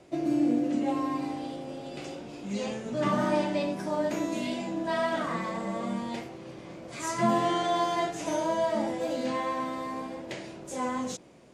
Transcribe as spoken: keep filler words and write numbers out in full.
เด็กกลายเป็นคนยิ้มหน้าถ้าเธออยากจาก